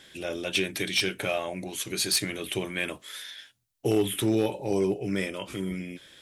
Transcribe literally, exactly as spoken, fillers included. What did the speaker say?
La, la gente ricerca un gusto che sia simile al tuo almeno, o il tuo o, o meno. Mm,